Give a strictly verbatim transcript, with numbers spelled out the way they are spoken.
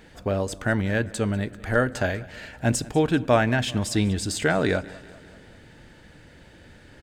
Wales Premier Dominic Perrottet and supported by National Seniors Australia,